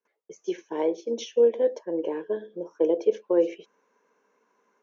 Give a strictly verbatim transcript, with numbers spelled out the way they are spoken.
ist die Veilchenschulter-Tangare noch relativ häufig.